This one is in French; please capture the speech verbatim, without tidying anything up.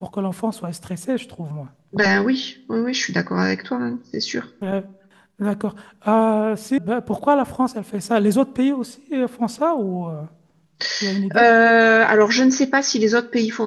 pour que l'enfant soit stressé, je trouve, moi. Ben oui, oui, oui, je suis d'accord avec toi, hein, c'est sûr. Euh, d'accord. Euh, si, ben, pourquoi la France, elle fait ça? Les autres pays aussi euh, font ça ou euh, tu as une idée? Euh, alors, je ne sais pas si les autres pays font